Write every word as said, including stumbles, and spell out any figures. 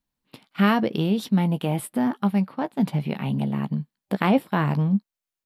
habe ich meine Gäste auf ein Kurzinterview eingeladen. Drei Fragen,